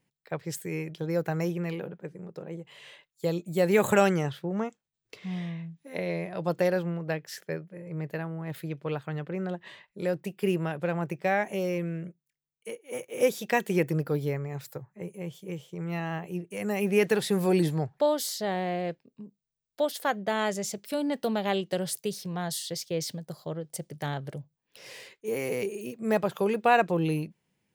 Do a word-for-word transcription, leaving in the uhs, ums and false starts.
Κάποια στιγμή, δηλαδή όταν έγινε, λέω ρε παιδί μου τώρα, για, για, για δύο χρόνια ας πούμε. Mm. Ε, ο πατέρας μου, εντάξει, η μητέρα μου έφυγε πολλά χρόνια πριν, αλλά λέω τι κρίμα. Πραγματικά ε, ε, ε, έχει κάτι για την οικογένεια αυτό. Ε, έχει, έχει μια, ένα ιδιαίτερο συμβολισμό. Πώς, ε, πώς φαντάζεσαι, ποιο είναι το μεγαλύτερο στοίχημά σου σε σχέση με το χώρο της Επιταύρου? Ε, με απασχολεί πάρα πολύ